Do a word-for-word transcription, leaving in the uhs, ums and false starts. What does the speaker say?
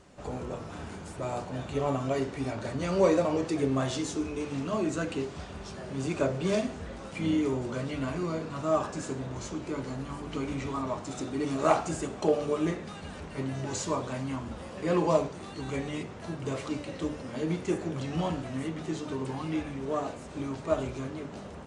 ba concurrent na ngai et puis na gagné ngo eza na motege magie so ndeni non eza que musique a bien puis au gagné na yo na artiste de bosso te a gagné auto qui joue na artiste belé mais artiste congolais et de bosso a gagné et le roi de gagner coupe d'Afrique to a évité coupe du monde a évité surtout le roi léopard et gagné